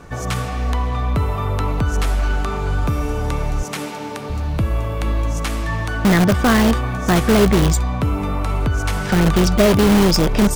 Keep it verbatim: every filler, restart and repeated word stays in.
Number five, by Playbees. Find these baby music and